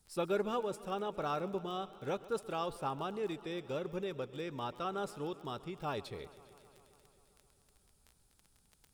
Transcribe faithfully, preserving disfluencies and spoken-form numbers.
સગર્ભાવસ્થાના પ્રારંભમાં રક્તસ્રાવ સામાન્ય રીતે ગર્ભને બદલે માતાના સ્રોતમાંથી થાય છે.